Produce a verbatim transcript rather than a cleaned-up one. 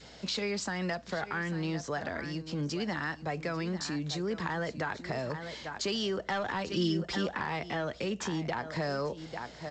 Make sure you're signed up for sure our newsletter. Our you can newsletter. do that by going to julie pilot dot co, J U L I E P I L A T dot co.